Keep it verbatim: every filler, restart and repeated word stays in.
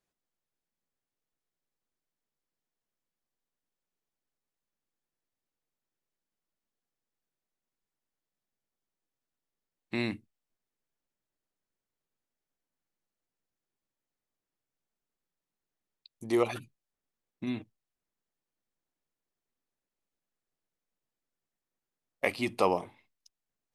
امم. دي واحد. امم. اكيد طبعا.